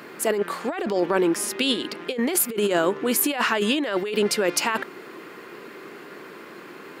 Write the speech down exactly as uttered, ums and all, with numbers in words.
and incredible running speed. In this video, we see a hyena waiting to attack